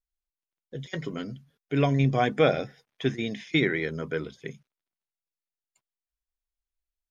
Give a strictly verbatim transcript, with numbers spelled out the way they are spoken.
A gentleman belonging by birth to the inferior nobility.